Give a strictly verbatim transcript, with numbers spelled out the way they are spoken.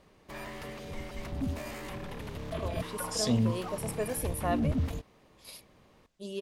Pronto, escambei, com essas coisas assim, sabe? E